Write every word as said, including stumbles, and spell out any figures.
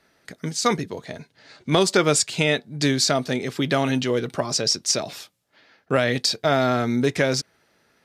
I mean, some people can. Most of us can't do something if we don't enjoy the process itself, right? Um, because